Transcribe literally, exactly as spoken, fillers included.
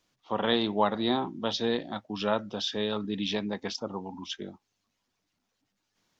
Ferrer i Guàrdia va ser acusat de ser el dirigent d'aquesta revolució.